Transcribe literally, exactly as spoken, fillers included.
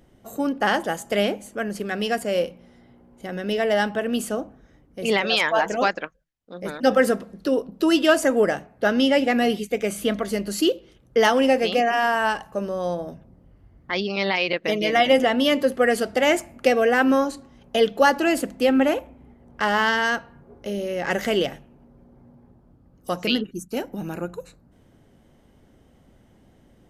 juntas, las tres, bueno, si mi amiga se, si a mi amiga le dan permiso. Y este, la mía, las cuatro. Las cuatro. Uh-huh. No, por eso, tú, tú y yo segura. Tu amiga ya me dijiste que es cien por ciento sí. La única que sí. queda como... Ahí en el aire. Pendiente. En el aire es la mía, entonces por eso tres que volamos el cuatro de septiembre a eh, Argelia. ¿O a qué sí. me dijiste? ¿O a Marruecos?